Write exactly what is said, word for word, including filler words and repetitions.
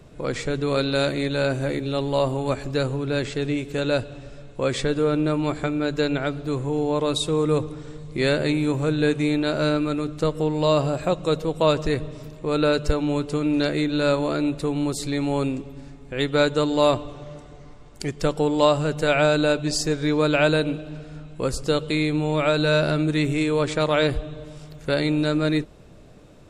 وأشهد أن لا إله إلا الله وحده لا شريك له وأشهد أن محمدًا عبده ورسوله يا أيها الذين آمنوا اتقوا الله حق تقاته ولا تموتن إلا وأنتم مسلمون. عباد الله، اتقوا الله تعالى بالسر والعلن واستقيموا على أمره وشرعه، فإن من